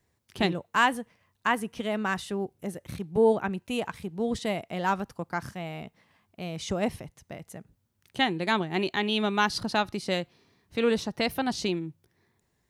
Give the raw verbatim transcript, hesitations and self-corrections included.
כן. כאילו, אז, אז יקרה משהו, איזה חיבור אמיתי, החיבור שאליו את כל כך אה, אה, שואפת בעצם. כן, לגמרי. אני, אני ממש חשבתי שאפילו לשתף אנשים